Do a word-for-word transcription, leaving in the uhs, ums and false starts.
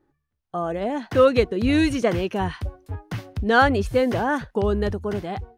あれ、トゲとユージじゃねえか。何してんだこんなところで。